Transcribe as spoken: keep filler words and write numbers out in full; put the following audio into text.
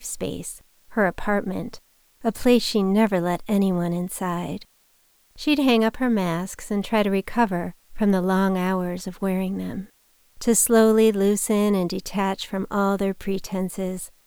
space, her apartment, a place she never let anyone inside. She'd hang up her masks and try to recover from the long hours of wearing them, to slowly loosen and detach from all their pretenses